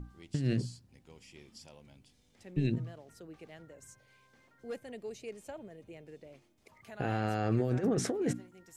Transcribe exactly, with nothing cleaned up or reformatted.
reach mm. this negotiated settlement. To meet mm. in the middle so we could end this with a negotiated settlement at the end of the day. Can I ああ、もうでもそうです。